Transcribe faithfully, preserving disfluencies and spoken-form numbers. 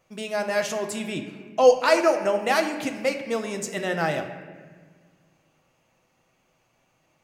being on national T V. Oh, I don't know. Now you can make millions in N I L.